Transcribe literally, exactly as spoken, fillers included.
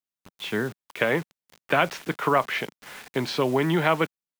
Sure. Okay? That's the corruption. And so when you have a